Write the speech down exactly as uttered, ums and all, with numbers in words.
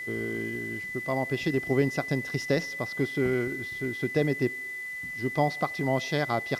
Euh, je ne peux pas m'empêcher d'éprouver une certaine tristesse parce que ce, ce, ce thème était, je pense, particulièrement cher à Pierre